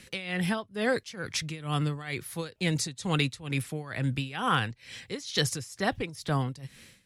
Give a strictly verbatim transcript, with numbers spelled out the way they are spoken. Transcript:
and help their church get on the right foot into twenty twenty-four and beyond. It's just a stepping stone to